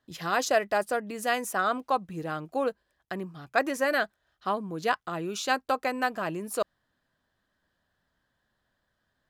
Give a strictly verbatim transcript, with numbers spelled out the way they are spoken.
ह्या शर्टाचो डिजायन सामको भिरांकूळ आनी म्हाका दिसना हांव म्हज्या आयुश्यांत तो केन्ना घालीनसो.